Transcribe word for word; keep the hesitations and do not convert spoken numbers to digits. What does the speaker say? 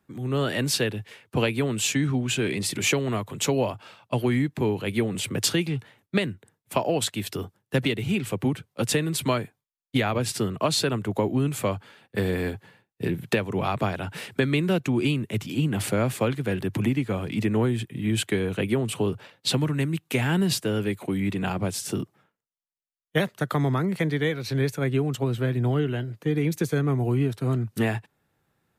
hundrede ansatte på regionens sygehuse, institutioner og kontorer og ryge på regionens matrikel, men fra årsskiftet, der bliver det helt forbudt at tænde en smøg i arbejdstiden, også selvom du går uden for øh, der, hvor du arbejder. Men mindre du er en af de enogfyrre folkevalgte politikere i det nordjyske regionsråd, så må du nemlig gerne stadigvæk ryge i din arbejdstid. Ja, der kommer mange kandidater til næste regionsrådsvalg i Nordjylland. Det er det eneste sted, man må ryge efterhånden. Ja.